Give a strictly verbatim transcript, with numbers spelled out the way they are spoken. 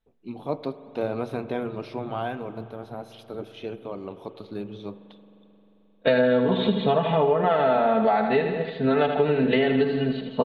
مخطط آه، مثلا تعمل مشروع معين، ولا انت مثلا عايز تشتغل في شركة، ولا مخطط ليه بالظبط؟ أه بص بصراحة، وأنا بعدين نفسي إن أنا أكون ليا البيزنس